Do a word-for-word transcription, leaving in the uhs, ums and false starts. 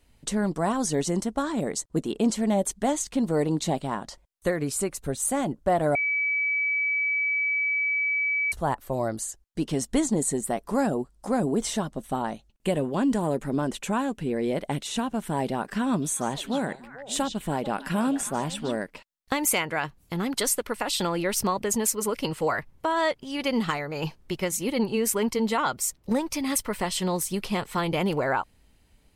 Turn browsers into buyers with the Internet's best converting checkout. thirty-six percent better platforms. Because businesses that grow, grow with Shopify. Get a one dollar per month trial period at shopify.com slash work. Shopify.com slash work. I'm Sandra, and I'm just the professional your small business was looking for. But you didn't hire me because you didn't use LinkedIn Jobs. LinkedIn has professionals you can't find anywhere else.